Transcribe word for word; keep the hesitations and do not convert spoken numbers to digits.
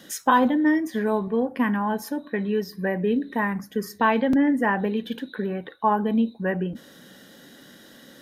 Spider-Man's robo can also produce webbing thanks to Spider-Man's ability to create organic webbing.